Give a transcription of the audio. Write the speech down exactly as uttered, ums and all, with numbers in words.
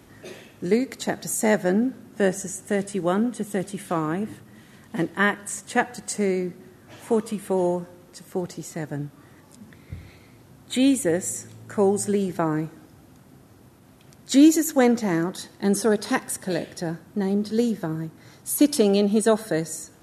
Luke chapter seven, verses thirty-one to thirty-five, and Acts chapter two, forty-four to forty-seven. Jesus calls Levi. Jesus went out and saw a tax collector named Levi sitting in his office.